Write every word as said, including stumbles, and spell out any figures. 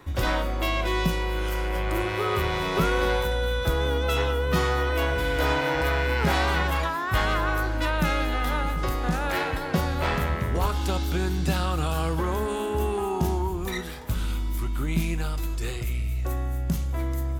Walked up and down our road for green up day.